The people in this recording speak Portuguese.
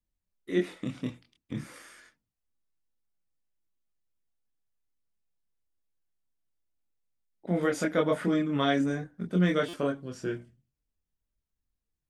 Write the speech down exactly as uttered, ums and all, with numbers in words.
Conversa acaba fluindo mais, né? Eu também gosto de falar com você.